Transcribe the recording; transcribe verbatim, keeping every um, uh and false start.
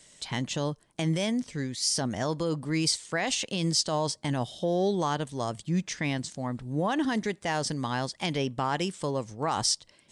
potential, and then through some elbow grease, fresh installs, and a whole lot of love, you transformed one hundred thousand miles and a body full of rust